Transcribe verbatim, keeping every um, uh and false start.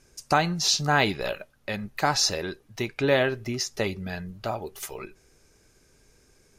Steinschneider and Cassel declared this statement doubtful.